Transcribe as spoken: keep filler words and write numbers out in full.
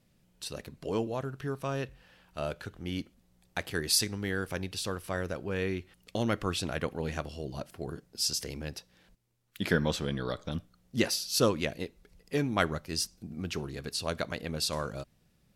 so that I can boil water to purify it, uh, cook meat. I carry a signal mirror if I need to start a fire that way. On my person, I don't really have a whole lot for sustainment. You carry most of it in your ruck then? Yes. So yeah, it, in my ruck is the majority of it. So I've got my M S R uh,